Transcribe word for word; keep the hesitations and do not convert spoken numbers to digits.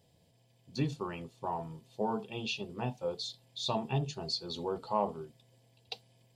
Differing from Fort Ancient methods, some entrances were covered.